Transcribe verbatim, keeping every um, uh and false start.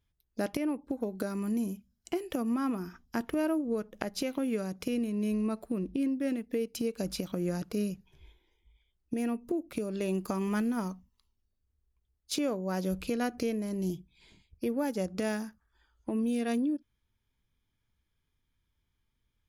Latin opuko ogamo ni, ento mama atwero wot aciko yo atir i ning ma kun in bene pe itye ka ciko yo atir. Min Opuki oling kong manok ci owajo ki latine ni, iwaco ada, omyero anyuth